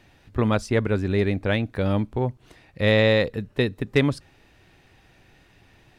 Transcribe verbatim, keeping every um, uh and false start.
A diplomacia brasileira entrar em campo. É, te, te, temos